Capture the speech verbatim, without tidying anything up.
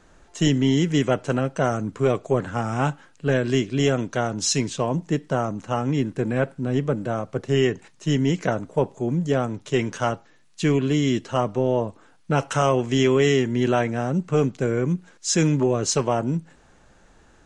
ที่มีวิวัฒนาการเพื่อกวดหาและหลีกเลี่ยงการสิ่งซ้อมติดตามทางอินเทอร์เน็ตในบรรดาประเทศที่มีการควบคุมอย่างเคร่งครัดจูลี่ทาบอร์นักข่าว วี โอ เอ มีรายงานเพิ่มเติมซึ่งบัวสวรรค์